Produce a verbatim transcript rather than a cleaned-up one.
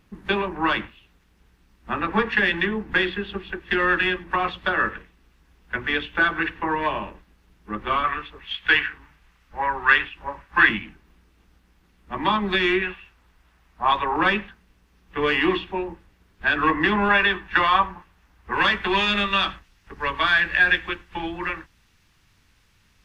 Bill of Rights, under which a new basis of security and prosperity can be established for all, regardless of station or race or creed. Among these are the right to a useful and remunerative job, the right to earn enough to provide adequate food and